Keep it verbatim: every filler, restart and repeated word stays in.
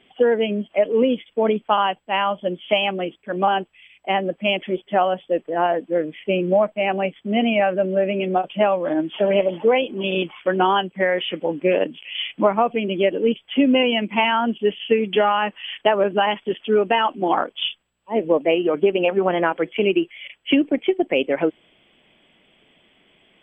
serving at least forty-five thousand families per month. And the pantries tell us that uh, they're seeing more families, many of them living in motel rooms. So we have a great need for non-perishable goods. We're hoping to get at least two million pounds this food drive that would last us through about March. Right, well, they are giving everyone an opportunity to participate. They're hosting